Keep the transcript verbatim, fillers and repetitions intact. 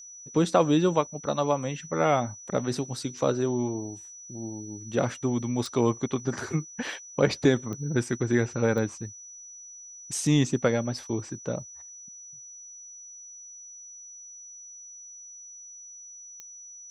Depois talvez eu vá comprar novamente para para ver se eu consigo fazer o, o diacho do, do Moscow Up que eu tô tentando faz tempo, né? Ver se eu consigo acelerar isso aí. Sim, se pegar mais força e tal.